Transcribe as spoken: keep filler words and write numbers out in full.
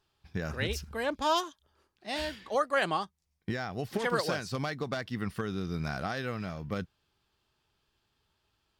Yeah, great grandpa and or grandma. Yeah, well, four percent, so it might go back even further than that. I don't know, but